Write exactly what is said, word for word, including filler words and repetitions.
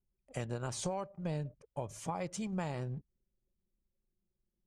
and an assortment of fighting men